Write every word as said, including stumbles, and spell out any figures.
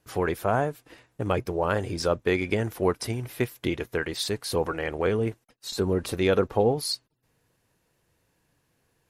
forty-five. And Mike DeWine, he's up big again, fourteen, fifty to thirty-six over Nan Whaley. Similar to the other polls.